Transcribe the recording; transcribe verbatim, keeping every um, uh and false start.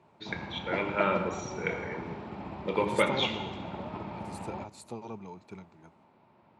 نفسك تشتغلها بس يعني ما توفقتش. هتستغرب لو هتست... هتستغرب لو قلت لك بجد.